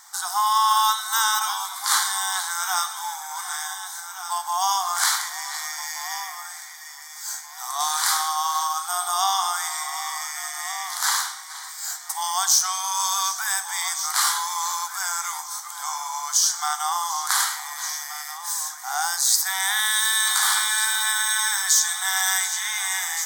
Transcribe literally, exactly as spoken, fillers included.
از تشنگی